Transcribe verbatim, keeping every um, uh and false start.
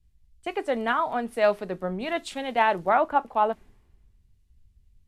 Tickets are now on sale for the Bermuda Trinidad World Cup qualifier.